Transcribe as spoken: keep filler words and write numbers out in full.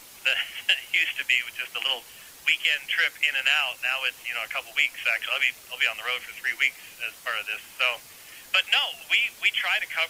that used to be just a little weekend trip in and out. Now it's, you know, a couple weeks, actually. I'll be, I'll be on the road for three weeks as part of this. So, but no, we, we try to cover